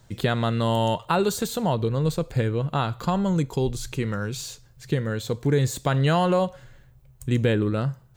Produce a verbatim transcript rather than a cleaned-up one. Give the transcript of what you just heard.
Si chiamano allo stesso modo, non lo sapevo. Ah, commonly called skimmers. Skimmers, oppure in spagnolo libellula.